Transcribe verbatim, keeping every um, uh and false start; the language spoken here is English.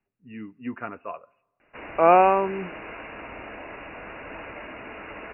you you kind of saw this? Um,